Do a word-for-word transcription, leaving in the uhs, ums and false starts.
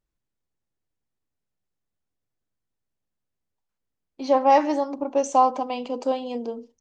E já vai avisando pro pessoal também que eu tô indo.